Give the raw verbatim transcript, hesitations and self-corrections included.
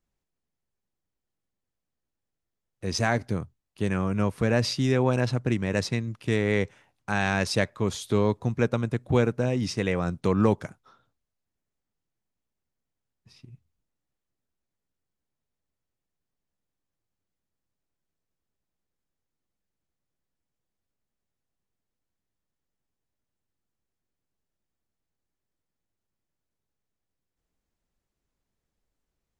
Exacto, que no, no fuera así de buenas a primeras en que ah, se acostó completamente cuerda y se levantó loca. Sí.